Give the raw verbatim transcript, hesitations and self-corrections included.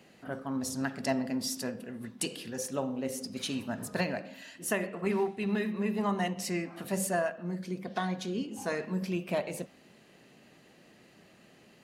Economist and academic and just a, a ridiculous long list of achievements. But anyway, so we will be move, moving on then to Professor Muthalika Banerjee. So Muthalika is a